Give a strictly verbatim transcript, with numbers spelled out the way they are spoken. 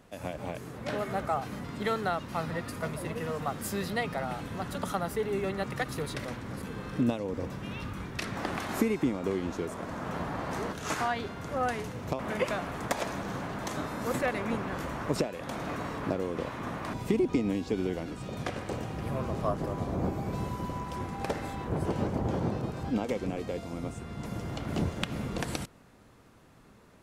はいはい、なんかいろんなパンフレットとか見せるけど、まあ、通じないから、まあ、ちょっと話せるようになってから来てほしいと思いますけど。なるほど。フィリピンはどういう印象ですか？かわいい。かわいい。なんかおしゃれ、みんなおしゃれ。なるほど。フィリピンの印象ってどういう感じですか？日本のパートナー仲良くなりたいと思います。